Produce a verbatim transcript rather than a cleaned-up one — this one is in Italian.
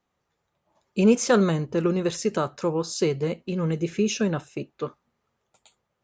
Inizialmente l'università trovò sede in un edificio in affitto.